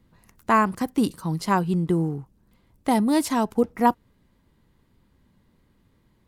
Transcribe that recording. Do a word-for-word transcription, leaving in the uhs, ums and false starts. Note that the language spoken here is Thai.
ตามคติของชาวฮินดูแต่เมื่อชาวพุทธรับ